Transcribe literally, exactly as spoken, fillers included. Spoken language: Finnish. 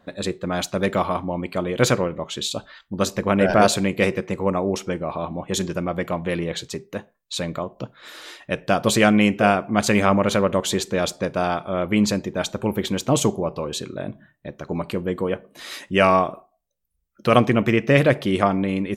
esittämään sitä Vega-hahmoa, mikä oli Reservoir Dogsissa, mutta sitten kun hän ei Ää. päässyt, niin kehitettiin kokonaan uusi Vega-hahmo, ja syntyi tämä Vegan veljekset sitten sen kautta. Että tosiaan niin tämä Madsenin hahmo Reservoir Dogsista ja sitten tämä Vincentti tästä Pulp Fictionista on sukua toisilleen, että kummakin on Vegoja. Ja Tarantino piti tehdäkin ihan niin